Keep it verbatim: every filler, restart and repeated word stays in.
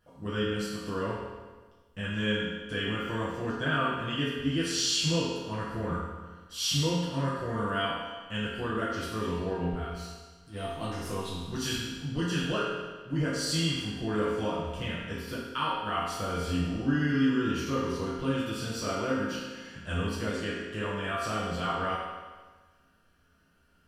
where they missed the throw, and then they went for a fourth down, and he gets he gets smoked on a corner, smoked on a corner route, and the quarterback just throws a horrible pass. Yeah, underthrows him. Which is which is what we have seen from Cordell Flott in camp. It's the out routes that he really really struggles. So he plays this inside leverage, and those guys get get on the outside of his out route.